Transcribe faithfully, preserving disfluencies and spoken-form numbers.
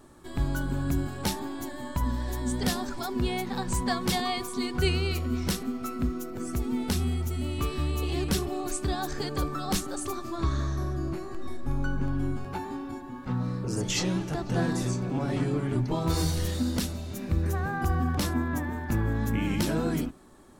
Страх во мне оставляет следы. Я думала, страх это просто слова. Зачем топтать мою любовь?